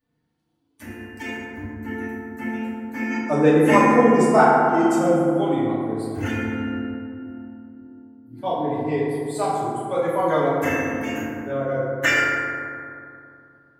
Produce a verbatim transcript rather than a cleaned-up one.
And then if I pull this back, it turns the volume up this. You can't really hear it, it's subtle, but if I go like, then I go.